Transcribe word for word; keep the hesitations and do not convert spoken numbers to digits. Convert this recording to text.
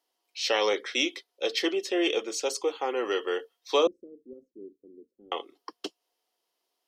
Charlotte Creek, a tributary of the Susquehanna River, flows southwestward from the town.